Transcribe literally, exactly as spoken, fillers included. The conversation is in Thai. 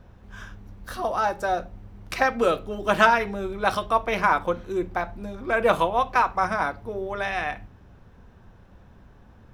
เขาอาจจะแค่เบื่อกูก็ได้มึงแล้วเขาก็ไปหาคนอื่นแป๊บนึงแล้วเดี๋ยวเขาก็กลับมาหากูแหละ